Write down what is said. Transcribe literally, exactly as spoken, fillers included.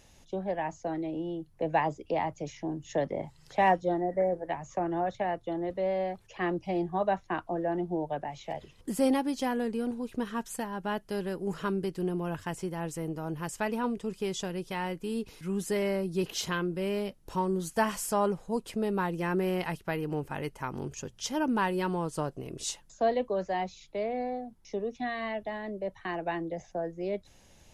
توجه رسانه‌ای به وضعیتشون شده، چه از جانب رسانه‌ها چه از جانب کمپین‌ها و فعالان حقوق بشری. زینب جلالیان حکم حبس ابد داره، او هم بدون مرخصی در زندان هست، ولی همونطور که اشاره کردی روز یک شنبه پانزده سال حکم مریم اکبری منفرد تموم شد. چرا مریم آزاد نمیشه؟ سال گذشته شروع کردن به پرونده سازی